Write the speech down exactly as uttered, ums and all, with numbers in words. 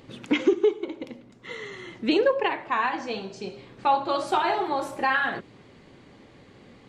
Vindo pra cá, gente, faltou só eu mostrar